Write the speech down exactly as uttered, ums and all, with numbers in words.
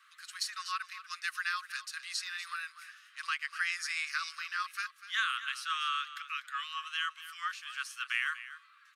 Because we've seen a lot of people in different outfits. Have you seen anyone in, in like a crazy Halloween outfit? Yeah, I saw a girl over there before. She was dressed as a bear.